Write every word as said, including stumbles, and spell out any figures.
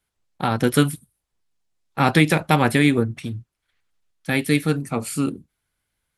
啊的政府啊对大大马教育文凭，在这一份考试。